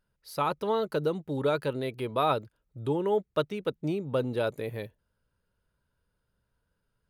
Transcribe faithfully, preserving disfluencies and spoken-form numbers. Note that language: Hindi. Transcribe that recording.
सातवां कदम पूरा करने के बाद दोनों पति पत्नी बन जाते हैं।